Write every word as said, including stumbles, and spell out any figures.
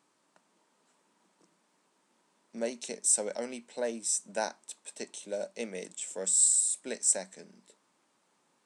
make it so it only plays that particular image for a split second.